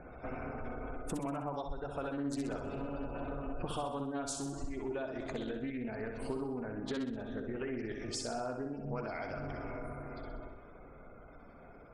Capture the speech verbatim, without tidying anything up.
ثم نهض فدخل منزله، فخاض الناس في أولئك الذين يدخلون الجنة بغير حساب ولا عذاب.